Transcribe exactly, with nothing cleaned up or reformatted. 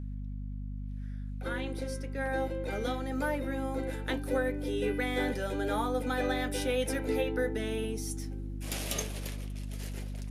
I'm just a girl, alone in my room. I'm quirky, random, and all of my lampshades are paper-based.